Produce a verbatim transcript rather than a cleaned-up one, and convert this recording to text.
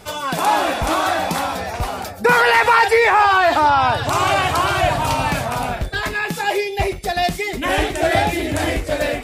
दगलेबाजी हाय हाय, तानाशाही नहीं चलेगी, नहीं चलेगी, नहीं चलेगी।